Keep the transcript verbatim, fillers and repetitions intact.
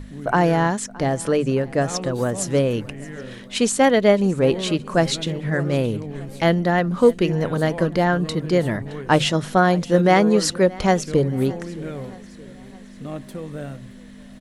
I asked, as Lady Augusta was vague. She said at any rate she'd question her maid, and I'm hoping that when I go down to dinner, I shall find the manuscript has been re- Not till then.